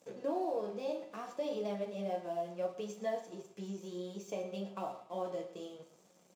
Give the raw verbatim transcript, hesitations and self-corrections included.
no then after eleven eleven your business is busy sending out all the things